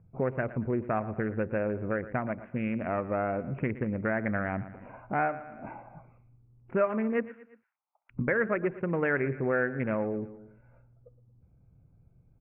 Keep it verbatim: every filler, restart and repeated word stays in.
Of course, have some police officers that uh, is a very comic scene of uh, chasing a dragon around. Uh, so, I mean, it bears, I guess, similarities to where, you know,